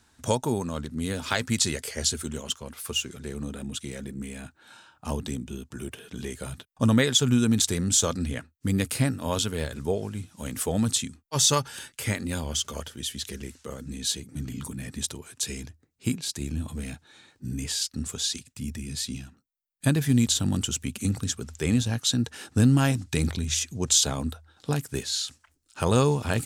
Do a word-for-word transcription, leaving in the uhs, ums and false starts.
pågående og lidt mere high pitch. Jeg kan selvfølgelig også godt forsøge at lave noget, der måske er lidt mere afdæmpet, blødt, lækkert. Og normalt så lyder min stemme sådan her. Men jeg kan også være alvorlig og informativ. Og så kan jeg også godt, hvis vi skal lægge børnene i seng med en lille godnathistorie, tale helt stille og være næsten forsigtig i det, jeg siger. And if you need someone to speak English with a Danish accent, then my Denglish would sound like this. Hello, I